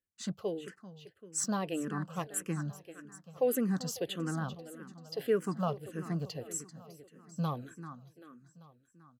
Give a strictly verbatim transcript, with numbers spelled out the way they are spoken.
She pulled, snagging it on cracked skin, causing her to switch on the lamp, to feel for blood with her fingertips. None.